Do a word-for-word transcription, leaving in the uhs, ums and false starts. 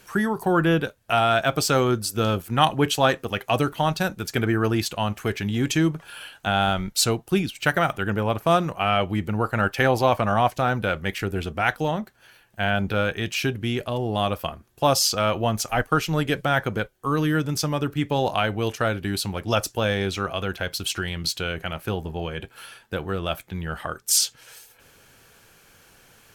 pre-recorded uh, episodes of not Witchlight, but like other content that's going to be released on Twitch and YouTube. Um, so please check them out. They're going to be a lot of fun. Uh, we've been working our tails off on our off time to make sure there's a backlog, and uh, it should be a lot of fun. Plus, uh, once I personally get back a bit earlier than some other people, I will try to do some like Let's Plays or other types of streams to kind of fill the void that we're left in your hearts.